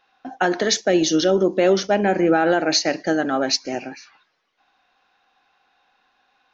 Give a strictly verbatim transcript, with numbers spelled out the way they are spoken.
altres països europeus van arribar a la recerca de noves terres.